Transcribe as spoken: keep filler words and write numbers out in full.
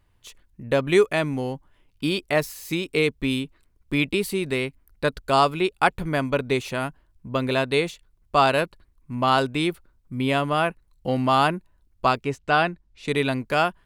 W M O E S C ਏ ਪੀ P T C ਦੇ ਤਤਕਾਵਲੀ ਅੱਠ member ਦੇਸ਼ਾਂ Bangladesh, Bharat, Maldives, Myanmar, Oman, Pakistan, Sri Lanka